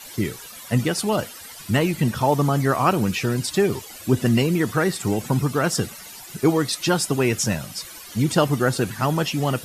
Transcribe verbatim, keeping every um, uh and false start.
Q. And guess what? Now you can call them on your auto insurance too with the Name Your Price tool from Progressive. It works just the way it sounds. You tell Progressive how much you want to